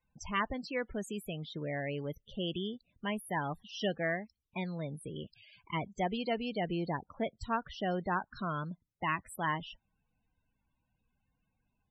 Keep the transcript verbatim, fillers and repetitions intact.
Tap into your pussy sanctuary with Katie, myself, Sugar, and Lindsay at www.clittalkshow.com backslash